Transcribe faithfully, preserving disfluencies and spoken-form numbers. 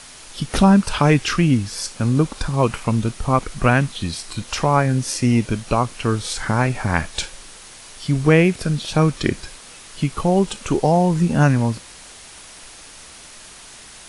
He climbed high trees and looked out from the top branches to try and see the doctor's high hat. He waved and shouted. He called to all the animals.